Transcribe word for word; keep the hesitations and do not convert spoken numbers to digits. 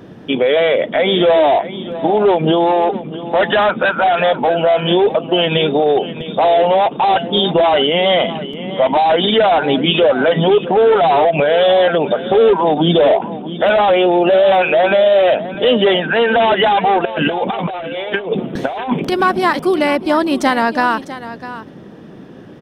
ဒီပဲအဲ့တော့ခုလိုမျိုးဘောကြဆက်ဆက်နဲ့ပုံစံမျိုးအသွင်တွေကိုဆောင်တော့အာတိသွားရင်ကဘာကြီးကနေပြီးတော့လက်ညှိုးထိုးလာအောင်မယ်လို့အဆိုးဆိုပြီးတော့အဲ့ဒါကိုလည်းနည်းနည်းအင်းချင်းစဉ်းစားကြဖို့လည်းလိုအပ်ပါလေလို့နော်တင်ပါဗျအခုလည်းပြောနေကြတာက